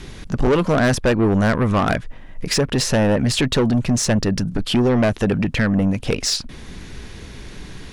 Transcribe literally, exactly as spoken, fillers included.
The political aspect we will not revive, except to say that Mister Tilden consented to the peculiar method of determining the case.